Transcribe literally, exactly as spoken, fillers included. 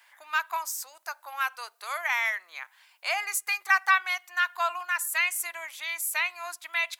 com uma consulta com a doutor Hérnia. Eles têm tratamento na coluna sem cirurgia e sem uso de medicamento.